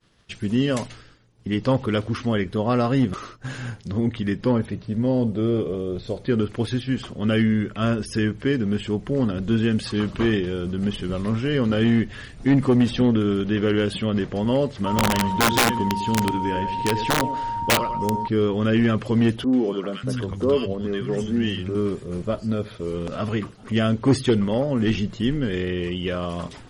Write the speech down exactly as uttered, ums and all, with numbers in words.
je puis dire, il est temps que l'accouchement électoral arrive. Donc il est temps effectivement de euh, sortir de ce processus. On a eu un C E P de M. Oppon, on a un deuxième C E P euh, de M. Verlanger, on a eu une commission de, d'évaluation indépendante, maintenant on a une deuxième commission de, de vérification. Voilà, donc euh, on a eu un premier tour le vingt-cinq octobre, on est aujourd'hui le euh, vingt-neuf avril. Il y a un questionnement légitime et il y a